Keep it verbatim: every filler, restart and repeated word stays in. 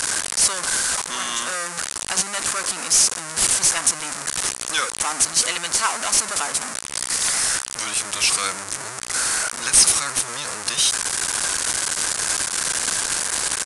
So, mhm. und äh, also Networking ist äh, fürs ganze Leben ja. wahnsinnig elementar und auch sehr bereichernd. Würde ich unterschreiben. Letzte Frage von mir an dich.